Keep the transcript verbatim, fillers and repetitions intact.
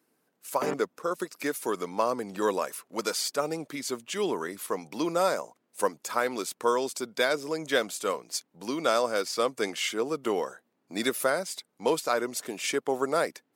Find the perfect gift for the mom in your life with a stunning piece of jewelry from Blue Nile. From timeless pearls to dazzling gemstones, Blue Nile has something she'll adore. Need it fast? Most items can ship overnight.